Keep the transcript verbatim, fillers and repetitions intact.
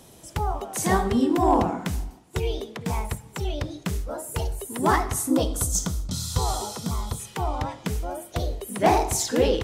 Sports. Tell me more. three plus three equals six. What's next? four plus four equals eight. That's great.